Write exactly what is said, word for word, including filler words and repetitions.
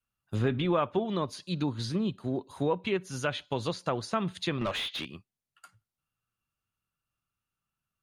"Wybiła północ i duch znikł, chłopiec zaś pozostał sam w ciemności."